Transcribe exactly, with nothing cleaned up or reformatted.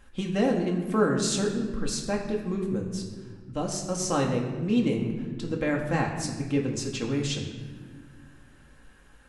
He then infers certain perspective movements, thus assigning meaning to the bare facts of the given situation.